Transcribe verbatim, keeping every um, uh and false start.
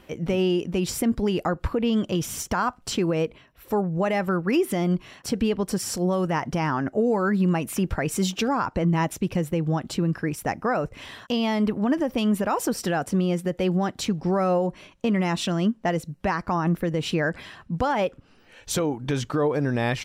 They they simply are putting a stop to it for whatever reason to be able to slow that down. Or you might see prices drop, and that's because they want to increase that growth. And one of the things that also stood out to me is that they want to grow internationally. That is back on for this year. But So does grow internationally